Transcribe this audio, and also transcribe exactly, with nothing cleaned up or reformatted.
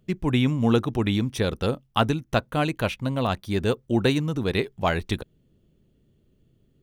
മല്ലിപ്പൊടിയും മുളകുപൊടിയും ചേർത്ത് അതിൽ തക്കാളി കഷണങ്ങളാക്കിയത് ഉടയുന്നതുവരെ വഴറ്റുക